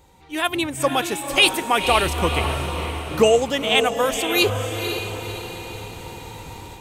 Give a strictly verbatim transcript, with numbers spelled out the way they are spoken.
You haven't even so much as tasted my daughter's cooking. Golden anniversary?